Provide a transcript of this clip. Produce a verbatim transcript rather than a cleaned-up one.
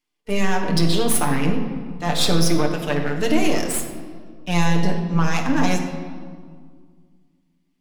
they have a digital sign that shows you what the flavor of the day is. And my eyes